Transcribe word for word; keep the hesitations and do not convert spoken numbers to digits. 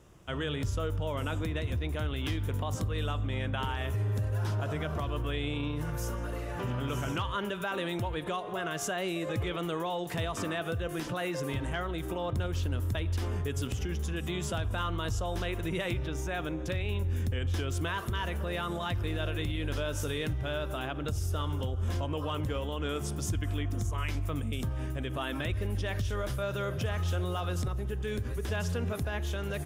I really so poor and ugly that you think only you could possibly love me, and I, I think I probably... Look, I'm not undervaluing what we've got when I say that given the role chaos inevitably plays in the inherently flawed notion of fate, it's abstruse to deduce I found my soulmate at the age of seventeen. It's just mathematically unlikely that at a university in Perth I happen to stumble on the one girl on earth specifically designed for me. And if I may conjecture a further objection, love is nothing to do with destined perfection. The